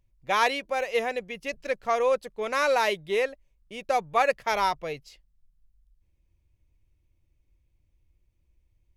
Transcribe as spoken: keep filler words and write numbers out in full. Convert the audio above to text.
गाड़ी पर एहन विचित्र खरोंच कोना लागि गेल, ई तँ बड़ खराप अछि।